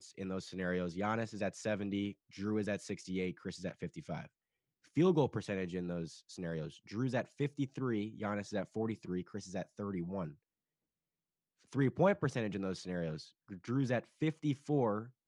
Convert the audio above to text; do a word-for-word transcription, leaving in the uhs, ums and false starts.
in those scenarios. Giannis is at seventy. Jrue is at sixty-eight. Chris is at fifty-five. Field goal percentage in those scenarios. Jrue's at fifty-three. Giannis is at forty-three. Chris is at thirty-one. Three-point percentage in those scenarios. Jrue's at fifty-four.